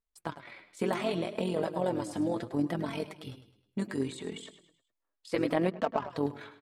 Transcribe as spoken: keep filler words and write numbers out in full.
sillä heille ei ole olemassa muuta kuin tämä hetki, nykyisyys. Se, mitä nyt tapahtuu,